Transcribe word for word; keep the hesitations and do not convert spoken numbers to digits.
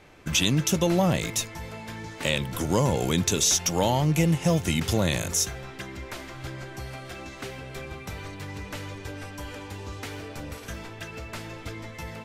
into the light and grow into strong and healthy plants.